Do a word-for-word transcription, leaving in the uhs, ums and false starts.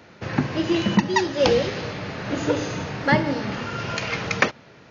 This is B J. This is Bunny.